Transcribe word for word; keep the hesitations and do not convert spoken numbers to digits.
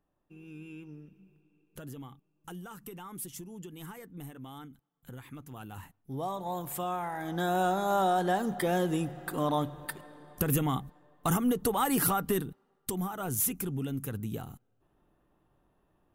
तर्जमा, अल्लाह के नाम से शुरू जो निहायत मेहरबान रहमत वाला है। वरफ़अना लक ज़िक्रक। तर्जमा, और हमने तुम्हारी खातिर तुम्हारा जिक्र बुलंद कर दिया।